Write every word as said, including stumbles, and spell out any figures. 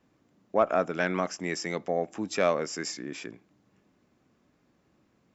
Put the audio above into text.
what are the landmarks near Singapore Foochow Association